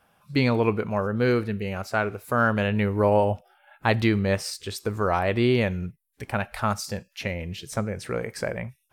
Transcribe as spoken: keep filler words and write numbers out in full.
being a little bit more removed and being outside of the firm in a new role, I do miss just the variety and the kind of constant change. It's something that's really exciting.